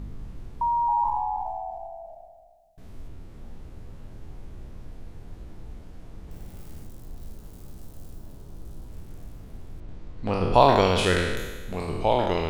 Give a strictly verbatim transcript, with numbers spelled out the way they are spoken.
When the paw goes ready, when the paw goes